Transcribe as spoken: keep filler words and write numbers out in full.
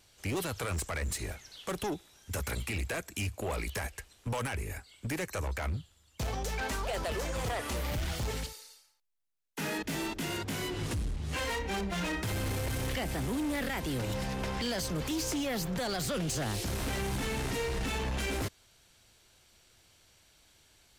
Tió de transparència. Per tu, de tranquil·litat i qualitat. Bonària, directe del camp. Catalunya Ràdio. Catalunya Ràdio. Les notícies de les onze.